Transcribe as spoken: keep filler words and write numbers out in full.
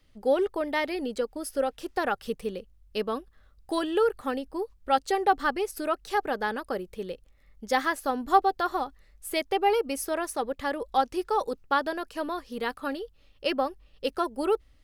ଗୋଲକୋଣ୍ଡାରେ ନିଜକୁ ସୁରକ୍ଷିତ ରଖିଥିଲେ ଏବଂ କୋଲ୍ଲୁର ଖଣିକୁ ପ୍ରଚଣ୍ଡ ଭାବେ ସୁରକ୍ଷା ପ୍ରଦାନ କରିଥିଲେ, ଯାହା ସମ୍ଭବତଃ ସେତେବେଳେ ବିଶ୍ୱର ସବୁଠାରୁ ଅଧିକ ଉତ୍ପାଦନକ୍ଷମ ହୀରା ଖଣି ଏବଂ ଏକ ଗୁରୁତ୍